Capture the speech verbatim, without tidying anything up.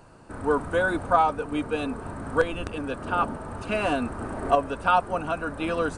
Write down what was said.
We're very proud that we've been rated in the top ten of the top one hundred dealers